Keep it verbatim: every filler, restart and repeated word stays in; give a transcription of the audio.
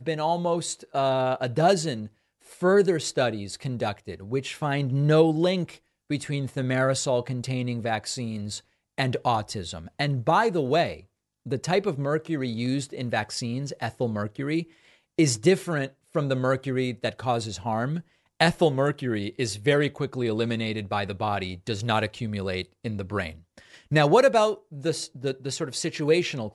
been almost uh, a dozen further studies conducted which find no link between thimerosal-containing vaccines and autism. And by the way, the type of mercury used in vaccines, ethyl mercury, is different from the mercury that causes harm. Ethyl mercury is very quickly eliminated by the body, does not accumulate in the brain. Now, what about this, the, the sort of situational